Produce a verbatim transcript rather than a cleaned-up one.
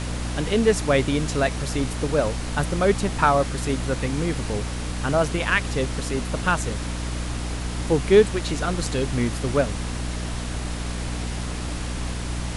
And in this way the intellect precedes the will, as the motive power precedes the thing movable, and as the active precedes the passive. For good which is understood moves the will.